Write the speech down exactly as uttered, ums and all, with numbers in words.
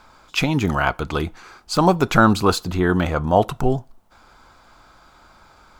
changing rapidly. Some of the terms listed here may have multiple